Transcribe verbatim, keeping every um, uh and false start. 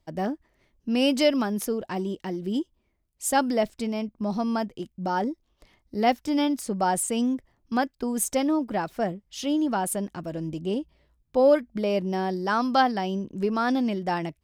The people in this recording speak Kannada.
ಅದ ಮೇಜರ್ ಮನ್ಸೂರ್ ಅಲಿ ಅಲ್ವಿ, ಸಬ್ ಲೆಫ್ಟಿನೆಂಟ್ ಮೊಹಮ್ಮದ್ ಇಕ್ಬಾಲ್, ಲೆಫ್ಟಿನೆಂಟ್ ಸುಬಾ ಸಿಂಗ್ ಮತ್ತು ಸ್ಟೆನೋಗ್ರಾಫರ್ ಶ್ರೀನಿವಾಸನ್ ಅವರೊಂದಿಗೆ ಪೋರ್ಟ್ ಬ್ಲೇರ್‌ನ ಲಾಂಬಲೈನ್ ವಿಮಾನ ನಿಲ್ದಾಣಕ್ಕೆ